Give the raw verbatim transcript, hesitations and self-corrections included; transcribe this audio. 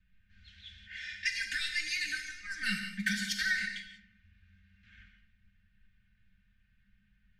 And you probably need a new water mount because it's cracked.